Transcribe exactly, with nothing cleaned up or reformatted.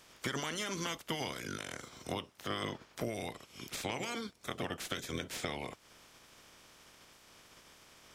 перманентно актуальная. Вот э, по словам, которые, кстати, написала